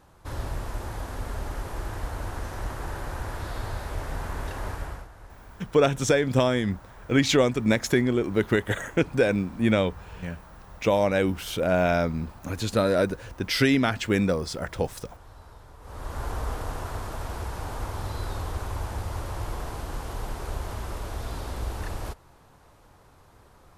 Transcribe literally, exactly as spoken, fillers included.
But at the same time, at least you're on to the next thing a little bit quicker than, you know, yeah. drawn out. Um, I just I, I, the three match windows are tough though.